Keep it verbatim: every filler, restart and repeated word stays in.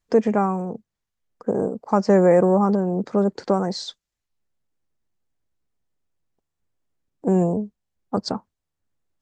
들이랑 그 과제 외로 하는 프로젝트도 하나 있어. 응, 맞아.